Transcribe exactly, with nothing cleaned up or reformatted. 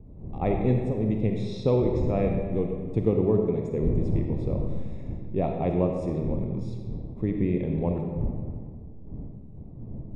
I instantly became so excited to go, to go to work the next day with these people. So, yeah, I loved season one. It was creepy and wonderful.